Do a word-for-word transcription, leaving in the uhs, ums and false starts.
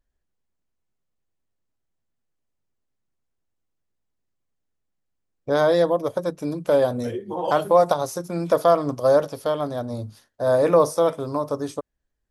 هي هي برضه حتة إن أنت يعني، هل في وقت حسيت إن أنت فعلا اتغيرت فعلا يعني؟ آه، إيه اللي وصلك للنقطة دي شوية؟